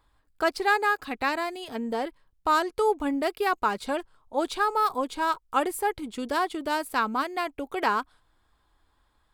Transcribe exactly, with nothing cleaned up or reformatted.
કચરાના ખટારાની અંદર પાલતુ ભંડકીયા પાછળ ઓછામાં ઓછા અડસઠ જુદા જુદા સામાનના ટુકડા